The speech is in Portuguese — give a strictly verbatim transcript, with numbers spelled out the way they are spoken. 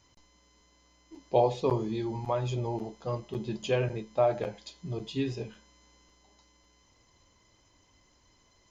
Posso ouvir o mais novo canto de Jeremy Taggart no Deezer?